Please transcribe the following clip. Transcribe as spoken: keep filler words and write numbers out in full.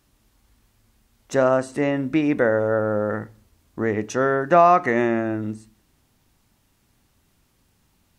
Justin Bieber, Richard Dawkins.